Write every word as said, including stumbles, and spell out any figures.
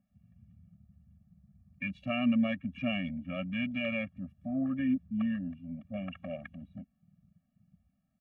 It's time to make a change. I did that after forty years in the post office.